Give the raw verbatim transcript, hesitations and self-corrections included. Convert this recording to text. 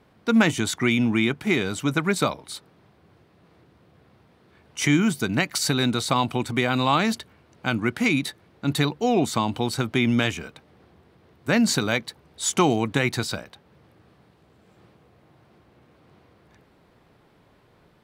the measure screen reappears with the results. Choose the next cylinder sample to be analysed and repeat until all samples have been measured. Then select Store Dataset.